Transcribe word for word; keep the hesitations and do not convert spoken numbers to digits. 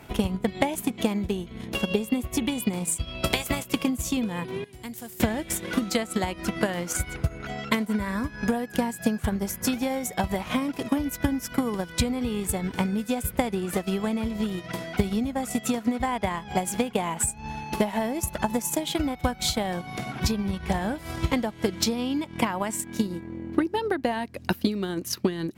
the best it can be for business to business, business to consumer, and for folks who just like to post. And now, broadcasting from the studios of the Hank Greenspoon School of Journalism and Media Studies of U N L V, the University of Nevada, Las Vegas, the host of the Social Network Show, Jim Niko, and Doctor Jane Kawasaki. Remember back a few months when